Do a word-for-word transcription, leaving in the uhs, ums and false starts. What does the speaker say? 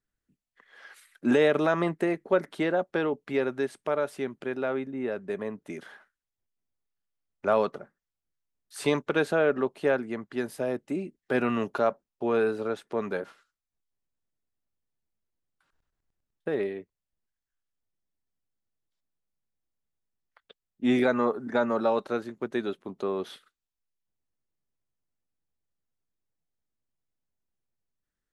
Leer la mente de cualquiera, pero pierdes para siempre la habilidad de mentir. La otra, siempre saber lo que alguien piensa de ti, pero nunca puedes responder. Sí. Y ganó, ganó la otra cincuenta y dos punto dos.